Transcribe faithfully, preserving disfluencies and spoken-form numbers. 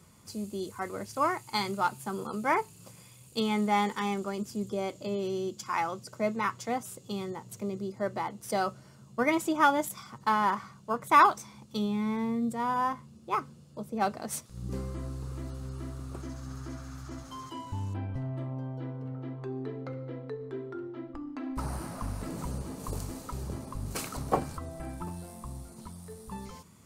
to the hardware store and bought some lumber. And then I am going to get a child's crib mattress, and that's going to be her bed. So we're going to see how this uh, works out, and uh, yeah, we'll see how it goes.